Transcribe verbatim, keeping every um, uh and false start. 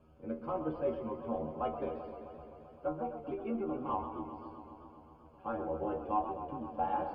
in a conversational tone, like this, directly into the mouthpiece. Try to avoid talking too fast